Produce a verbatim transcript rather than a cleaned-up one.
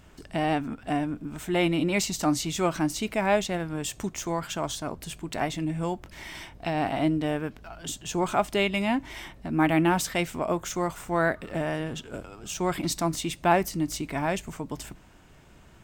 Uh, uh, we verlenen in eerste instantie zorg aan het ziekenhuis. We hebben spoedzorg, zoals op de spoedeisende hulp uh, en de zorgafdelingen. Uh, maar daarnaast geven we ook zorg voor uh, zorginstanties buiten het ziekenhuis, bijvoorbeeld